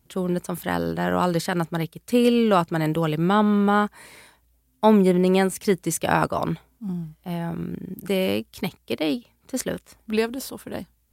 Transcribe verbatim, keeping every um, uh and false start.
förtroendet som förälder och aldrig känna att man räcker till och att man är en dålig mamma. Omgivningens kritiska ögon. Mm. Um, det knäcker dig till slut. Blev det så för dig?